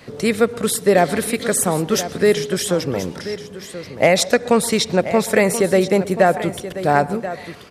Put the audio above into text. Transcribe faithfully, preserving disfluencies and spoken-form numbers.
Tive a proceder à verificação dos poderes dos seus membros. Esta consiste na conferência da identidade do deputado